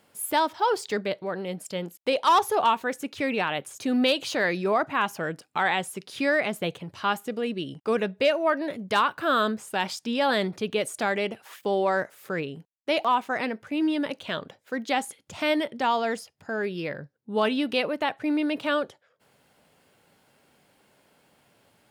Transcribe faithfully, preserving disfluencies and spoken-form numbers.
self-host your Bitwarden instance, they also offer security audits to make sure your passwords are as secure as they can possibly be. Go to bitwarden.com slash DLN to get started for free. They offer an, a premium account for just ten dollars per year. What do you get with that premium account?